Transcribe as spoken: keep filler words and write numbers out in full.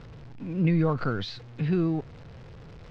New Yorkers who